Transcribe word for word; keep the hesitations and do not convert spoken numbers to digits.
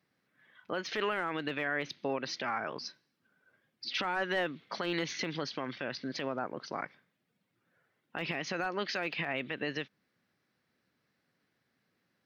Let's fiddle around with the various border styles. Let's try the cleanest, simplest one first and see what that looks like. Okay, so that looks okay, but there's a